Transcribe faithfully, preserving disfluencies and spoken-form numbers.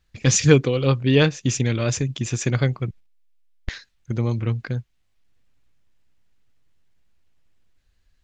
Es que ha sido todos los días y si no lo hacen, quizás se enojan con... te toman bronca.